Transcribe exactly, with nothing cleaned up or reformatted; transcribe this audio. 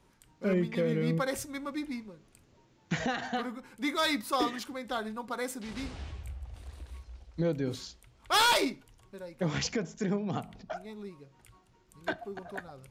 A Ai, minha caramba. Bibi parece mesmo a Bibi, mano. Digam aí, pessoal, nos comentários, não parece a Bibi? Meu Deus. Ai! Peraí, eu acho que eu destruí o mapa. Ninguém liga. Ninguém perguntou nada.